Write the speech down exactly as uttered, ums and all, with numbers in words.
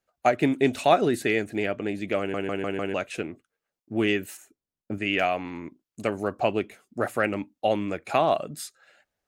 I can entirely see Anthony Albanese going in an election with the um the Republic referendum on the cards.